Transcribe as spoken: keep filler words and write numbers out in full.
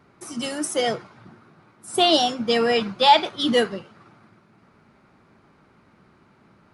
To do, saying they were dead either way.